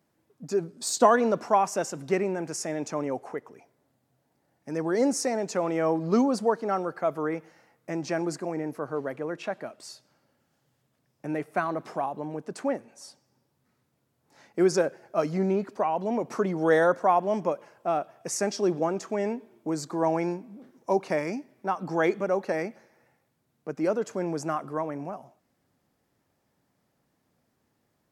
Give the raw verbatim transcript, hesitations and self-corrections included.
to starting the process of getting them to San Antonio quickly. And they were in San Antonio. Lou was working on recovery, and Jen was going in for her regular checkups. And they found a problem with the twins. It was a, a unique problem, a pretty rare problem, but uh, essentially one twin was growing okay, not great, but okay, but the other twin was not growing well.